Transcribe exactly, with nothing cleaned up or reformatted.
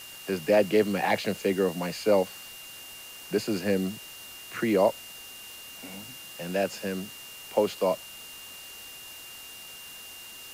His dad gave him an action figure of myself. This is him pre-op, mm-hmm. and that's him post-op.